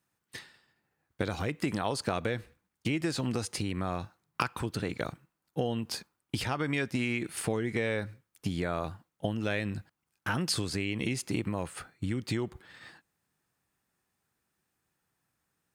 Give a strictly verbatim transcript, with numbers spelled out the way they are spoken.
Bei der heutigen Ausgabe geht es um das Thema Akkuträger. Und ich habe mir die Folge, die ja online anzusehen ist, eben auf YouTube,